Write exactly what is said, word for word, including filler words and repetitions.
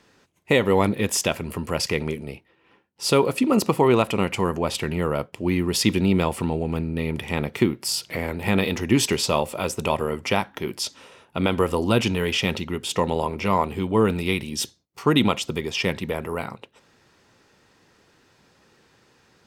Hey everyone, it's Stefan from Press Gang Mutiny. So a few months before we left on our tour of Western Europe, we received an email from a woman named Hannah Coots, and Hannah introduced herself as the daughter of Jack Coots, a member of the legendary shanty group Stormalong John, who were in the eighties pretty much the biggest shanty band around.